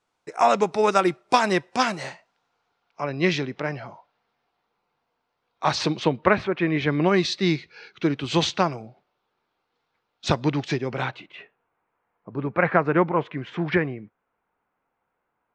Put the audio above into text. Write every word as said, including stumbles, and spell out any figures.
alebo povedali Pane, Pane, ale nežili preňho. A som, som presvedčený, že mnohí z tých, ktorí tu zostanú, sa budú chcieť obrátiť. A budú prechádzať obrovským súžením.